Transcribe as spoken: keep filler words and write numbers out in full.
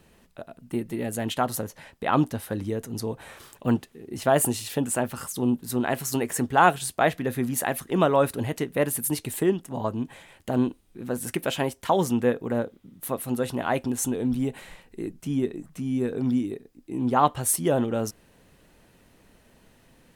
der, der seinen Status als Beamter verliert und so. Und ich weiß nicht, ich finde es einfach so ein, so ein, einfach so ein exemplarisches Beispiel dafür, wie es einfach immer läuft. Und hätte, wäre das jetzt nicht gefilmt worden, dann, es gibt wahrscheinlich Tausende oder von, von solchen Ereignissen irgendwie, die, die irgendwie im Jahr passieren oder so.